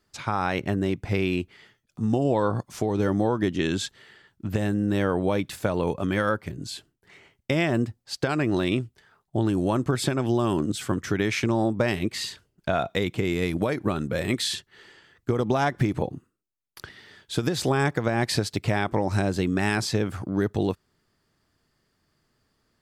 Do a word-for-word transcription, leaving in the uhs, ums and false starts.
high and they pay more for their mortgages than their white fellow Americans. And stunningly, only one percent of loans from traditional banks, uh, a k a white-run banks, go to black people. So this lack of access to capital has a massive ripple effect.